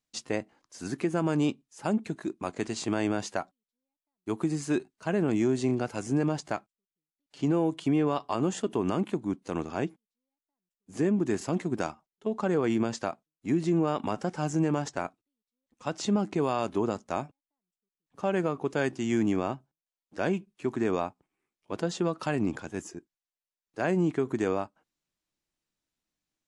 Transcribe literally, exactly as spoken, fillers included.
して続けざまにさんきょく負けてしまいました。翌日、彼の友人が尋ねました。昨日君はあの人と何曲打ったのだい？全部でさんきょくだ、と彼は言いました。友人はまた尋ねました。勝ち負けはどうだった？彼が答えて言うには、だいいっきょくでは私は彼に勝てず、だいにきょくでは